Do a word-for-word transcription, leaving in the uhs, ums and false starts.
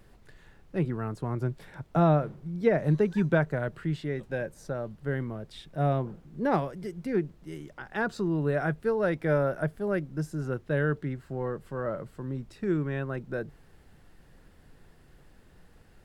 Thank you, Ron Swanson. Uh, yeah, and thank you, Becca. I appreciate that sub very much. Um, no, d- dude, absolutely. I feel like uh, I feel like this is a therapy for for uh, for me too, man. Like that.